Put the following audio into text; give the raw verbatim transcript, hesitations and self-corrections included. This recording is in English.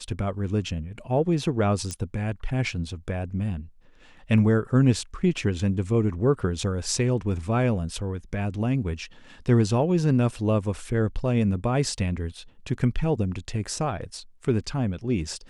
about religion, it always arouses the bad passions of bad men. And where earnest preachers and devoted workers are assailed with violence or with bad language, there is always enough love of fair play in the bystanders to compel them to take sides, for the time at least,